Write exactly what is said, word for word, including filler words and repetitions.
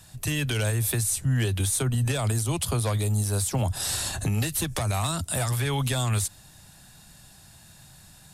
de la F S U et de Solidaire, les autres organisations n'étaient pas là. Hervé Auguin, le